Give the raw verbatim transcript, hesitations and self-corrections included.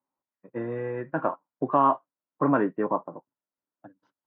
ええ、なんか他、これまで行って良かったとあります？